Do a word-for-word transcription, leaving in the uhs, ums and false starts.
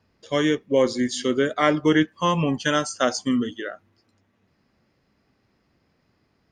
های بازدید شده الگوریتم‌ها ممکن است تصمیم بگیرند